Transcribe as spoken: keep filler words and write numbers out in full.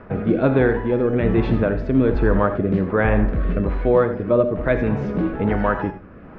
The other, the other organizations that are similar to your market and your brand. Number four, develop a presence in your market.